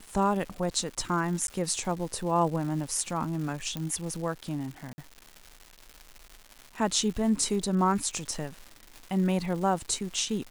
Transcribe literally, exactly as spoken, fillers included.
thought at which at times gives trouble to all women of strong emotions, was working in her. Had she been too demonstrative, and made her love too cheap,